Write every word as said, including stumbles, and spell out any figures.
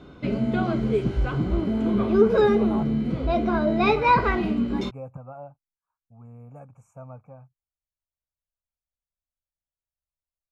جاتا بقى ولعبة السمكة